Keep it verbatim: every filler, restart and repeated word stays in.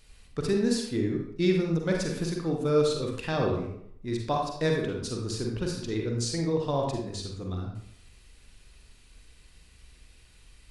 But in this view, even the metaphysical verse of Cowley is but evidence of the simplicity and single-heartedness of the man.